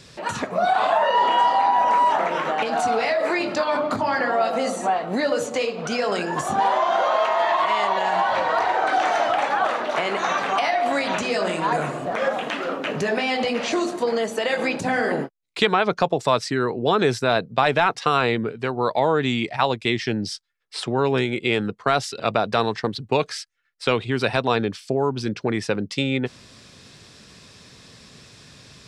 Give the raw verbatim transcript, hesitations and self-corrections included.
into every dark corner of his real estate dealings. And, uh, and every dealing demanding truthfulness at every turn. Kim, I have a couple thoughts here. One is that by that time, there were already allegations swirling in the press about Donald Trump's books. So here's a headline in Forbes in twenty seventeen.